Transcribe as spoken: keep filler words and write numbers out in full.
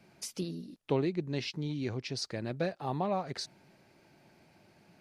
Tolik dnešní jihočeské nebe a malá ex...